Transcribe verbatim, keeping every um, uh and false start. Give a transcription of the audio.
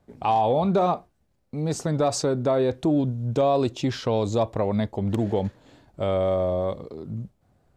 A onda mislim da se da je tu Dalić išao zapravo nekom drugom uh,